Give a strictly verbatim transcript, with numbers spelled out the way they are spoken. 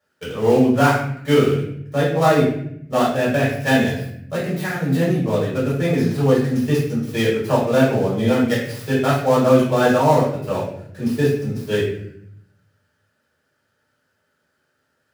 are all that good. If they play like their best tennis, they can challenge anybody. But the thing is, it's always consistency at the top level, and you don't get to sit. That's why those players are at the top. Consistency.